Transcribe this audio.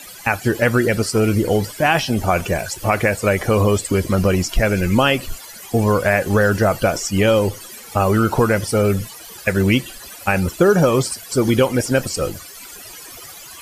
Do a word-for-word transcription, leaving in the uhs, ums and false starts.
after every episode of the Old Fashioned Podcast, the podcast that I co-host with my buddies Kevin and Mike over at rare drop dot co. Uh, we record an episode every week. I'm the third host, so we don't miss an episode.